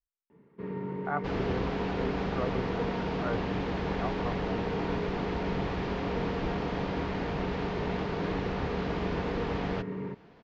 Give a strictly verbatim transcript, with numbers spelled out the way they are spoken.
After struggling with depression and alcoholism,